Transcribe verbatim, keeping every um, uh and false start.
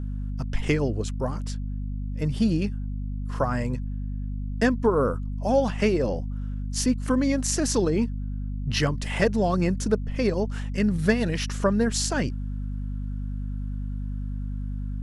A pail was brought, and he, crying, "Emperor, all hail! Seek for me in Sicily," jumped headlong into the pail and vanished from their sight.